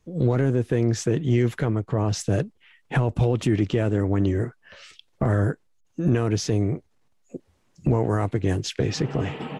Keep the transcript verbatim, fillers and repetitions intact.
what are the things that you've come across that help hold you together when you are noticing what we're up against, basically?